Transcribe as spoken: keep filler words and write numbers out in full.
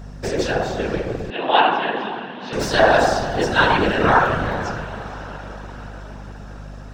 Success, do we? In one sense, success is not even in our hands.